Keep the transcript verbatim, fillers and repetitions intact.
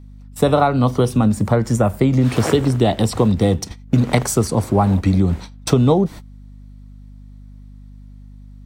Several Northwest municipalities are failing to service their Eskom debt in excess of one billion dollars. To note,